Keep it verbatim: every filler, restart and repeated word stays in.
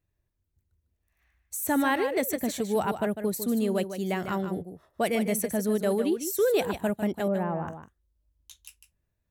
Samarin da suka shigo a farko su ne wakilan ango, waɗanda suka zo da wuri su ne a farkon ɗaurawa.